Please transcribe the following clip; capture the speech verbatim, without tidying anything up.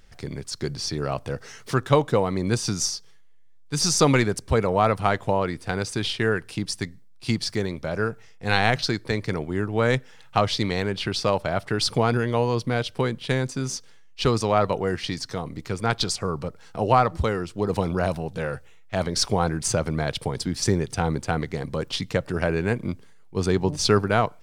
And it's good to see her out there. For Coco, I mean, this is this is somebody that's played a lot of high quality tennis this year. It keeps the keeps getting better, and I actually think in a weird way how she managed herself after squandering all those match point chances shows a lot about where she's come, because not just her, but a lot of players would have unraveled there having squandered seven match points. We've seen it time and time again, but she kept her head in it and was able to serve it out.